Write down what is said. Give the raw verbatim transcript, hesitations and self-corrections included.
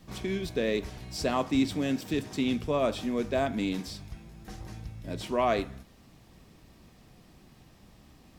Tuesday, southeast winds fifteen plus. You know what that means? That's right.